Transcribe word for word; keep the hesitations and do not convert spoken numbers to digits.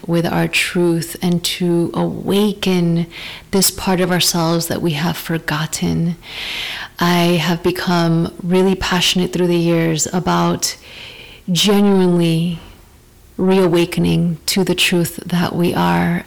with our truth and to awaken this part of ourselves that we have forgotten. I have become really passionate through the years about genuinely reawakening to the truth that we are